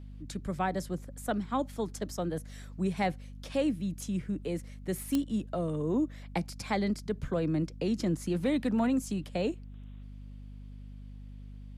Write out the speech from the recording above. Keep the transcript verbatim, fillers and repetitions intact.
to provide us with some helpful tips on this, we have K V T, who is the C E O at Talent Deployment Agency. A very good morning to you, Kay.